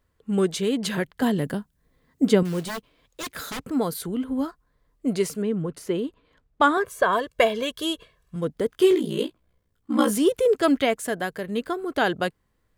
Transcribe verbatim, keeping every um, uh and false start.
मुझे झटका लगा जब मुझे एक खत मौसूल हुआ जिसमें मुझसे पाँच साल पहले की मुद्दत के लिए मज़ीद इनकम टैक्स अदा करने का मुतालबा।